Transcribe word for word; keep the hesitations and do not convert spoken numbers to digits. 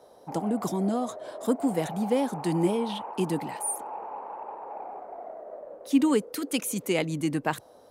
dans le Grand Nord, recouvert l'hiver de neige et de glace. Kilo est tout excité à l'idée de partir.